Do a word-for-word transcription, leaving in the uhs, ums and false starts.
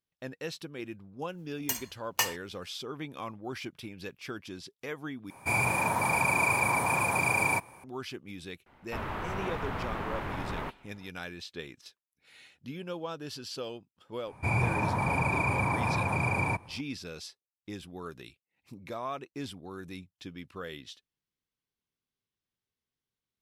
An estimated one million guitar players are serving on worship teams at churches every week. Worship music than any other genre of music in the United States. Do you know why this is so? Well, there is only one reason. Jesus is worthy. God is worthy to be praised.